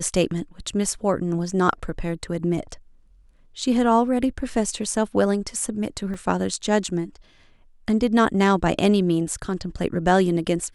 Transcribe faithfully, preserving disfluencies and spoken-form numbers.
a statement which Miss Wharton was not prepared to admit. She had already professed herself willing to submit to her father's judgment, and did not now by any means contemplate rebellion against